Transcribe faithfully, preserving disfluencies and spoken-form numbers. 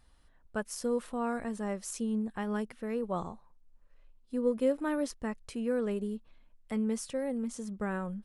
but so far as I have seen I like very well. You will give my respect to your lady and Mister and Missus Brown.